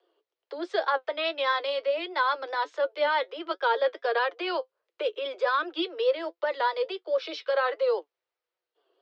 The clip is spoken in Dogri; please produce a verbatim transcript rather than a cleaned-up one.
तुस अपने ञ्याणे दे नामनासब ब्यहार दी वकालत करा 'रदे ओ ते इल्जाम गी मेरे उप्पर लाने दी कोशश करा 'रदे ओ।